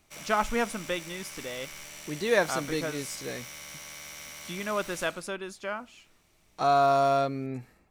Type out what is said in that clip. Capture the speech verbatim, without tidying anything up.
Josh, we have some big news today. We do have some uh, big news today. Do you know what this episode is, Josh? Um,